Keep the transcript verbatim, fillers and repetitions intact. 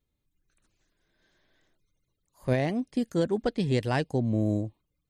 แขวงที่เกิดอุบัติเหตุหลายกว่าหมู่